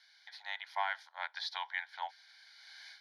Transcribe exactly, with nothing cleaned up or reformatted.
nineteen eighty-five uh, dystopian film.